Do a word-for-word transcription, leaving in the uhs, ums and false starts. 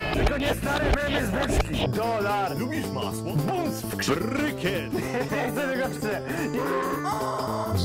Tylko nie stare memy z beczki. Dolar. Lubisz masło? Bądź w krzyk. Brykiet. Nie chcę tego chcę.